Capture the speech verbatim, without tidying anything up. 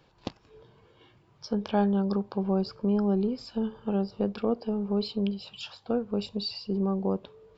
центральная группа войск мила лиса разведрота восемьдесят шестой восемьдесят седьмой год